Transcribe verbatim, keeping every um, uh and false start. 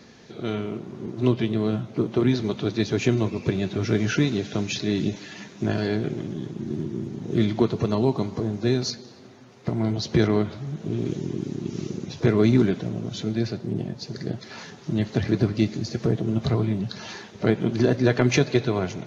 внутреннего туризма, то здесь очень много принято уже решений, в том числе и, и льготы по налогам, по эн дэ эс. По-моему, с первого июля там у нас эн дэ эс отменяется для некоторых видов деятельности по этому направлению. Поэтому для, для Камчатки это важно.